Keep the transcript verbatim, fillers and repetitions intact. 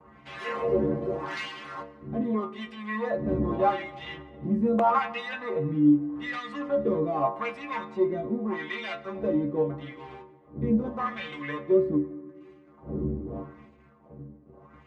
အဲ့ဒီလိုပြည်သူတွေရဲ့အမှုရယူပြီးဒီဇင်ဘာလတရက်နေ့အမီပြည်အောင်စုလွှတ်တော်ကဖွဲ့စည်းပုံအခြေခံဥပဒေလေးလာသုံးသပ်ရေးကော်မတီကိုတင်သွင်းသွားမယ်လို့လည်းပြောဆို